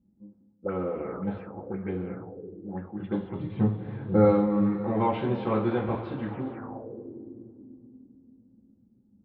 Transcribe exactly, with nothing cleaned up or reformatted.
Heu, merci pour cette belle, heu, oui, cette belle protection. Hem, on va enchaîner sur la deuxième partie du coup.